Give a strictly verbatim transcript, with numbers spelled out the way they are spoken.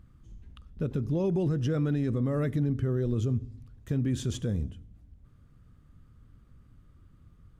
that the global hegemony of American imperialism can be sustained.